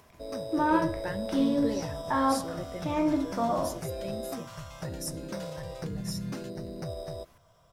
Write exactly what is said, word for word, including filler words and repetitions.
Mark gives up Candlepool.